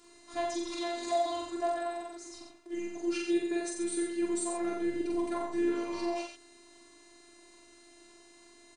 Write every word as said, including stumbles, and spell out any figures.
Pratiquer la viande de la balance. Une couche épaisse de ce qui ressemble à de l'hydrocarbure.